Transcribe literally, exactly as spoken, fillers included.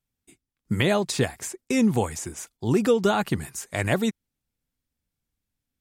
Mail checks, invoices, legal documents, and everything.